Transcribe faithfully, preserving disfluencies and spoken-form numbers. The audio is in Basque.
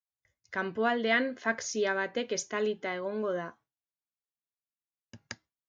Kanpoaldean fakzia batek estalita egongo da.